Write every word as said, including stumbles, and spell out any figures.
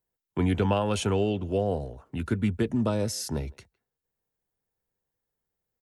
When you demolish an old wall, you could be bitten by a snake.